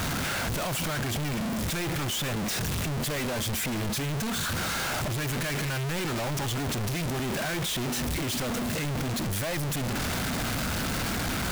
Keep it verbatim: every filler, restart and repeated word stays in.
De afspraak is nu twee procent in tweeduizend vierentwintig. Als we even kijken naar Nederland, als Rutte drie er dit uitziet, is dat één komma vijfentwintig